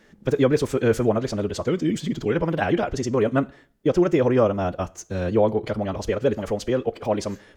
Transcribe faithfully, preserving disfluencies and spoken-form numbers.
Jag blev så för, förvånad liksom när du sa att det är ju Citytutorial, men det är ju där precis i början. Men jag tror att det har att göra med att eh, jag och kanske många andra har spelat väldigt många frontspel och har liksom